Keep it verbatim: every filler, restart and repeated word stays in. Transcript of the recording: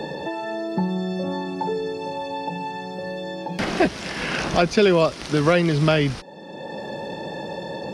I tell you what, the rain has made